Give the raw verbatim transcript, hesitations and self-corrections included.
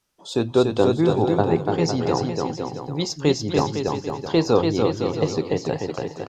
Se dote d'un bureau avec président, vice-président, trésorier et secrétaire.